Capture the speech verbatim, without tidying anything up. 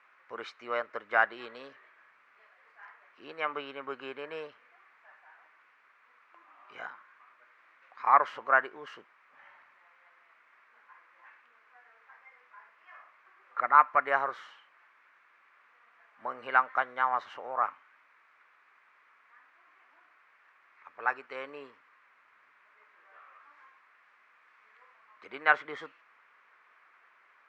peristiwa yang terjadi ini, ini yang begini-begini nih, ya harus segera diusut. Kenapa dia harus menghilangkan nyawa seseorang? Apalagi T N I. Jadi ini harus diusut